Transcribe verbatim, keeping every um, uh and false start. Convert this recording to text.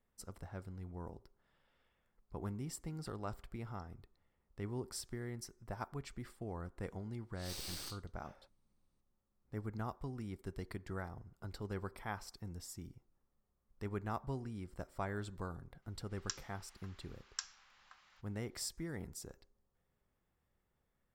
of the heavenly world. But when these things are left behind, they will experience that which before they only read and heard about. They would not believe that they could drown until they were cast in the sea. They would not believe that fires burned until they were cast into it. When they experience it,